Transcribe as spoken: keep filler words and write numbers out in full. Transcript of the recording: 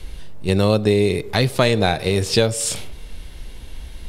You know, they I find that it's just